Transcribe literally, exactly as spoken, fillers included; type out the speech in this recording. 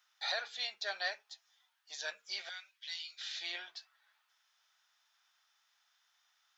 Healthy internet is an even playing field